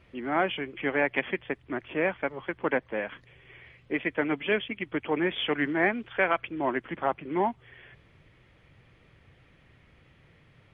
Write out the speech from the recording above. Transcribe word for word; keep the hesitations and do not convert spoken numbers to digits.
Image, une purée à café de cette matière fabriquée pour la Terre. Et c'est un objet aussi qui peut tourner sur lui-même très rapidement, le plus rapidement.